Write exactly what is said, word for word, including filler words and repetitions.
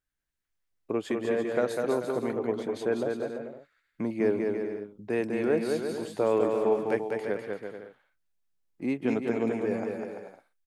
Procida de Castro, Camilo José Cela, Miguel Delibes, Gustavo Adolfo Becker. Y yo no tengo ni idea.